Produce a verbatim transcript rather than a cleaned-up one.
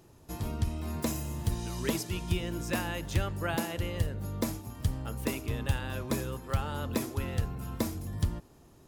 The race begins, I jump right in. I'm thinking I will probably win.